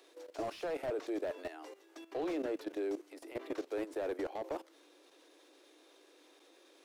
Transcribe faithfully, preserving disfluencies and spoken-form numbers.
And I'll show you how to do that now. All you need to do is empty the beans out of your hopper.